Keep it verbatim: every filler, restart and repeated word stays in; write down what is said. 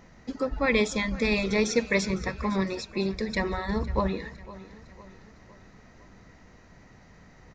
Zuko aparece ante ella y se presenta como un espíritu llamado Orión.